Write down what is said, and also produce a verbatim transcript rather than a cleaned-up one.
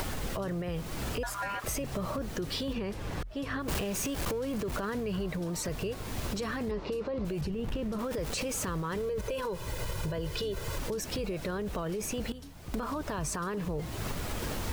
और मैं इस बात से बहुत दुखी हैं कि हम ऐसी कोई दुकान नहीं ढूंढ सके जहां न केवल बिजली के बहुत अच्छे सामान मिलते हो बल्कि उसकी रिटर्न पॉलिसी भी बहुत आसान हो।